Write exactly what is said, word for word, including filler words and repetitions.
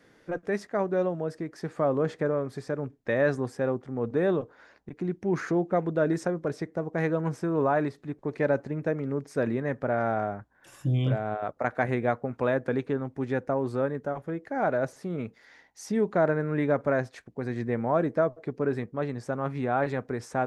Até esse carro do Elon Musk aí que você falou, acho que era, não sei se era um Tesla ou se era outro modelo, e que ele puxou o cabo dali, sabe? Parecia que tava carregando um celular. Ele explicou que era trinta minutos ali, né, pra, Sim, pra, pra carregar completo ali, que ele não podia estar usando e tal. Eu falei, cara, assim, se o cara, né, não liga pra esse tipo coisa de demora e tal, porque, por exemplo, imagina, você tá numa viagem apressado.